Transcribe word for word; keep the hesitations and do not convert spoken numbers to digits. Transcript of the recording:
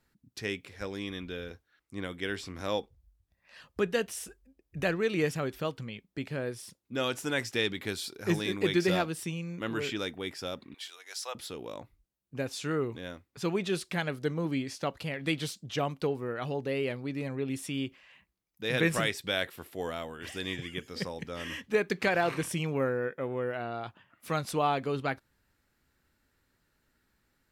take Helene and to, you know, get her some help. But that's that really is how it felt to me, because no, it's the next day because Helene is, wakes up. Do they up. have a scene? Remember, where... she like wakes up and she's like, "I slept so well." That's true. Yeah. So we just kind of the movie stopped caring. They just jumped over a whole day, and we didn't really see. They had Vincent... Price back for four hours. They needed to get this all done. They had to cut out the scene where where uh, Francois goes back.